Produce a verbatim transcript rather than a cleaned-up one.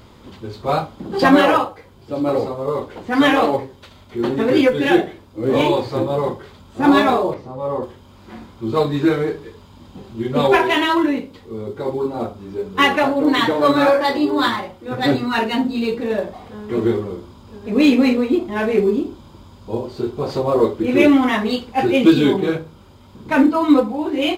N'est-ce pas? Samarok. Samarok. Samarok. Ça veut dire que... Oui, oh, Samarok. Samarok. Samarok. Nous en disons du nord. Pas Canaulut. Cabournat, disons. Ah, Cabournat, comme le radis noir. Le radis noir quand il est creux. Oui, oui, oui. Ah oui, oui. Oh, c'est pas Samarok. Il y avait mon ami, attention. Quand on me pose,